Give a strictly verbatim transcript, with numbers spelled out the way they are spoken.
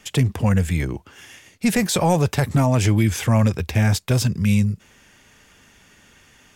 interesting point of view. He thinks all the technology we've thrown at the task doesn't mean